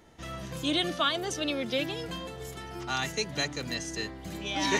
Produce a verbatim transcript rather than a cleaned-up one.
You didn't find this when you were digging? Uh, I think Becca missed it. Yeah.